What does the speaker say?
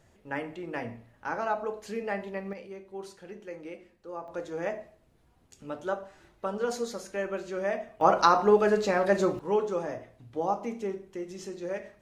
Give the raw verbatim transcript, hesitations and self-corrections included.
Ninety nine. अगर आप लोग थ्री नाइन्टी नाइन में ये कोर्स खरीद लेंगे तो आपका जो है मतलब पंद्रह सौ सब्सक्राइबर जो है और आप लोगों का जो चैनल का जो ग्रोथ जो है बहुत ही ते, तेजी से जो है